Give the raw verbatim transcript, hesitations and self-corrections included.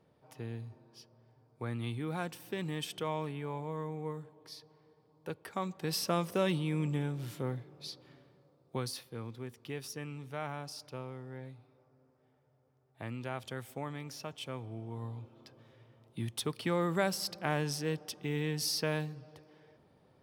This, when you had finished all your works, the compass of the universe was filled with gifts in vast array. And after forming such a world, you took your rest, as it is said,